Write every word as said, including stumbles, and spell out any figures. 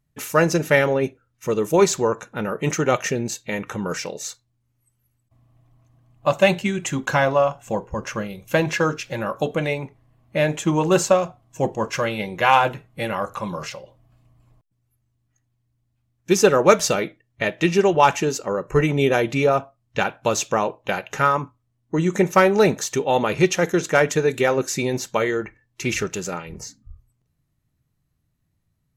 friends and family for their voice work on our introductions and commercials. A thank you to Kyla for portraying Fenchurch in our opening, and to Alyssa for portraying God in our commercial. Visit our website at digital watches are a pretty neat idea dot buzzsprout dot com, where you can find links to all my Hitchhiker's Guide to the Galaxy inspired t-shirt designs.